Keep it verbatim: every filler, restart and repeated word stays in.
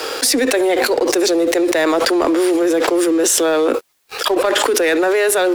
Musí být tak nějak otevřený těm tématům, aby vůbec jako vymyslel houpačku, to je jedna věc, ale